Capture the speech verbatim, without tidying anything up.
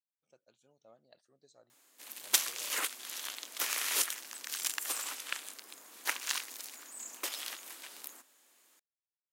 بتاعت ألفين وتمانية ألفين وتسعة دي